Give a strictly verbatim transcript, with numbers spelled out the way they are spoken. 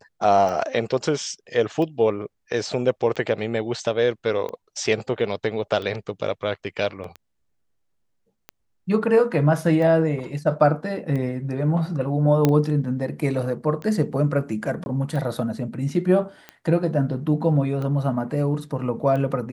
Ah, entonces, el fútbol es un deporte que a mí me gusta ver, pero siento que no tengo talento para practicarlo. Yo creo que más allá de esa parte, eh, debemos de algún modo u otro entender que los deportes se pueden practicar por muchas razones. En principio, creo que tanto tú como yo somos amateurs, por lo cual lo practicamos